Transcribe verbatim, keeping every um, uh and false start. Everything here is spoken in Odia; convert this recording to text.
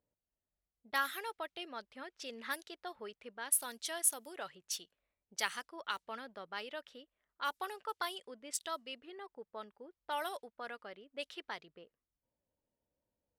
ଡାହାଣ ପଟେ ମଧ୍ୟ ଚିହ୍ନାଙ୍କିତ ହୋଇଥିବା ସଞ୍ଚୟସବୁ ରହିଛି, ଯାହାକୁ ଆପଣ ଦବାଇ ରଖି ଆପଣଙ୍କ ପାଇଁ ଉଦ୍ଦିଷ୍ଟ ବିଭିନ୍ନ କୁପନ୍‌କୁ ତଳ ଉପର କରି ଦେଖିପାରିବେ ।